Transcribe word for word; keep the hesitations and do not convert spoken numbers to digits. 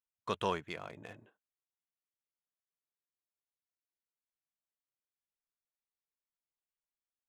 Toiviainen.